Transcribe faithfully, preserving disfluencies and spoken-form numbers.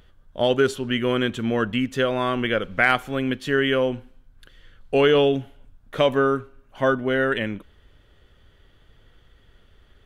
All this will be going into more detail on. We got a baffling material, oil, cover, hardware, and